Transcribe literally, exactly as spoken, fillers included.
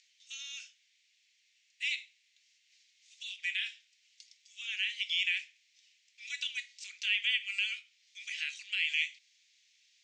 คือนี่กูบอกเลยนะกูว่านะอย่างนี้นะมึงไม่ต้องไปสนใจแม่งมันแล้วมึงไปหาคนใหม่เลย